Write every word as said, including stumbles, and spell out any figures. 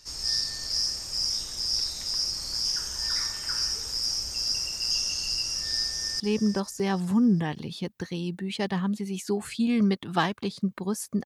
Leben doch sehr wunderliche Drehbücher. Da haben sie sich so viel mit weiblichen Brüsten